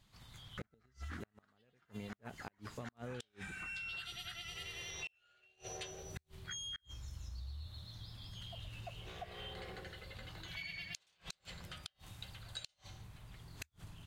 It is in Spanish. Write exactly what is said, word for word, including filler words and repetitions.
Entonces la mamá le recomienda al hijo amado de ella.